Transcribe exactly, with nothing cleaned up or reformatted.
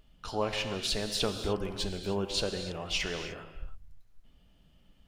Collection of sandstone buildings in a village setting in Australia.